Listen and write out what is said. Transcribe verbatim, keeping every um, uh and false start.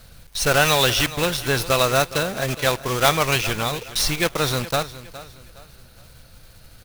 seran elegibles des de la data en què el programa regional siga presentat.